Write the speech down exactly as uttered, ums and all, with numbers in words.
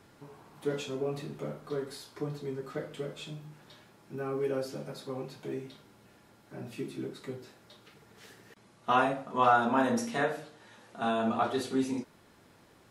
direction I wanted, but Greg's pointed me in the correct direction, and now I realise that that's where I want to be, and the future looks good. Hi, my name's Kev. Um, I've just recently